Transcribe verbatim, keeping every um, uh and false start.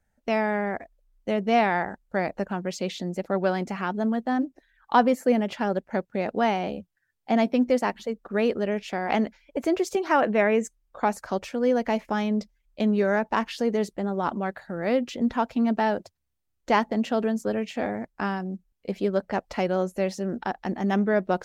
they're they're there for the conversations if we're willing to have them with them, obviously in a child appropriate way. And I think there's actually great literature. And it's interesting how it varies cross-culturally. Like I find in Europe, actually, there's been a lot more courage in talking about death in children's literature. Um, if you look up titles, there's a, a, a number of books